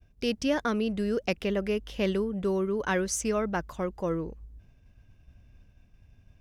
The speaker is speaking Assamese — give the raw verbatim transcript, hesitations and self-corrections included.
তেতিয়া আমি দুয়ো একেলগে খেলোঁ দৌৰো আৰু চিঞৰ বাখৰ কৰোঁ।